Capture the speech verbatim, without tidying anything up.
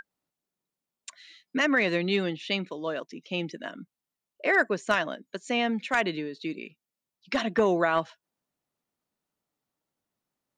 Memory of their new and shameful loyalty came to them. Eric was silent, but Sam tried to do his duty. You gotta go, Ralph.